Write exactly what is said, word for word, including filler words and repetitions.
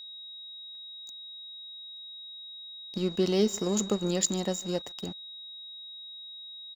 юбилей службы внешней разведки